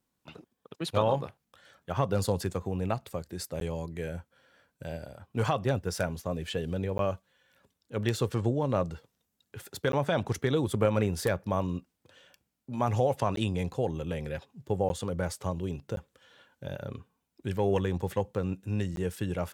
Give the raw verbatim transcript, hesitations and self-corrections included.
Det blir spännande. Ja, jag hade en sån situation i natt faktiskt där jag, eh, nu hade jag inte sämstan i och för sig, men jag var, jag blev så förvånad. Spelar man femkortsspel så börjar man inse att man, man har fan ingen koll längre på vad som är bäst hand och inte. Eh, vi var all in på floppen nio fyra